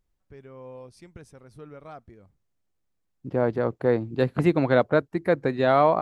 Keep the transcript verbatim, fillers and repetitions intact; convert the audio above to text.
pero siempre se resuelve rápido. Ya, ya, ok. Ya es que sí, como que la práctica te lleva